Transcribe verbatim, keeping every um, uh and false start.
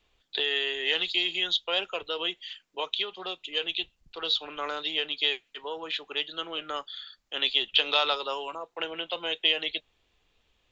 ਤੇ ਯਾਨੀ ਕਿ ਇਹੀ ਇੰਸਪਾਇਰ ਕਰਦਾ ਬਾਈ। ਬਾਕੀ ਉਹ ਥੋੜ੍ਹਾ ਯਾਨੀ ਕਿ ਥੋੜ੍ਹੇ ਸੁਣਨ ਵਾਲਿਆਂ ਦੀ ਯਾਨੀ ਕਿ ਬਹੁਤ ਬਹੁਤ ਸ਼ੁਕਰੀਆ ਜਿਹਨਾਂ ਨੂੰ ਇੰਨਾ ਯਾਨੀ ਕਿ ਚੰਗਾ ਲੱਗਦਾ ਉਹ ਹੈ ਨਾ। ਆਪਣੇ ਵੱਲੋਂ ਤਾਂ ਮੈਂ ਇੱਕ ਯਾਨੀ ਕਿ